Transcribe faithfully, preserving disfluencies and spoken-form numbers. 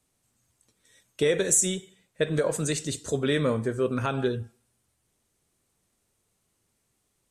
Gäbe es sie, hätten wir offensichtlich Probleme, und wir würden handeln.